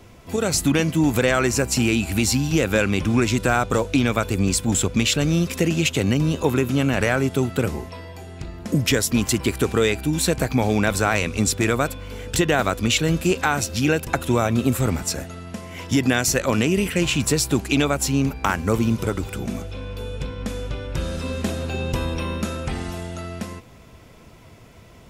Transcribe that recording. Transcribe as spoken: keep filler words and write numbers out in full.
Pora studentů v realizaci jejich vizí je velmi důležitá pro inovativní způsob myšlení, který ještě není ovlivněn realitou trhu. Účastníci těchto projektů se tak mohou navzájem inspirovat, předávat myšlenky a sdílet aktuální informace. Jedná se o nejrychlejší cestu k inovacím a novým produktům.